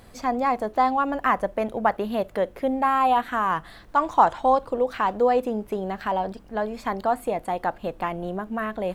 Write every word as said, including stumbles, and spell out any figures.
ฉันอยากจะแจ้งว่ามันอาจจะเป็นอุบัติเหตุเกิดขึ้นได้อะค่ะต้องขอโทษคุณลูกค้าด้วยจริงๆนะคะแล้วแล้วดิฉันก็เสียใจกับเหตุการณ์นี้มากๆเลย